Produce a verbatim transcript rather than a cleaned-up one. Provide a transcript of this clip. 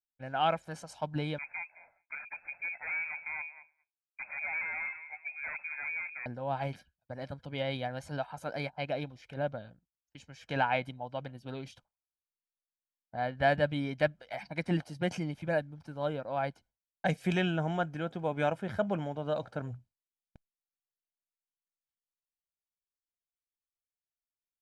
لان اعرف ناس اصحاب ليا اللي هو عادي، بني ادم طبيعي، يعني مثلا لو حصل اي حاجه اي مشكله ب... مفيش مشكله عادي، الموضوع بالنسبه له قشطه. ده ده بي ده ب- الحاجات اللي بتثبت لي ان في بني ادمين بتتغير، اه عادي. اي فيل ان هم دلوقتي بقوا بيعرفوا يخبوا الموضوع ده اكتر من